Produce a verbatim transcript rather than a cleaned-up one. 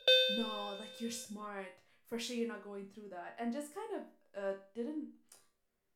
no, like you're smart. For sure you're not going through that. And just kind of uh, didn't